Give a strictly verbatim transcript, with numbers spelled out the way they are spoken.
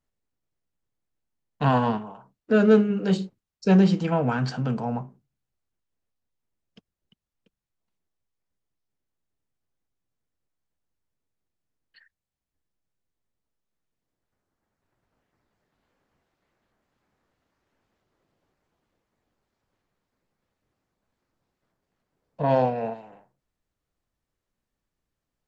啊，那那那些在那些地方玩成本高吗？哦，